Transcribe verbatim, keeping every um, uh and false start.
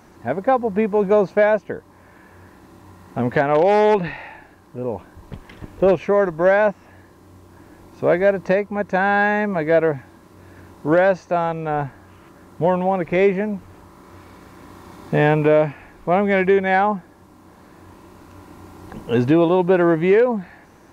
Have a couple people it goes faster. I'm kind of old, little, little short of breath, so I got to take my time. I got to rest on uh, more than one occasion. And uh, what I'm going to do now is do a little bit of review.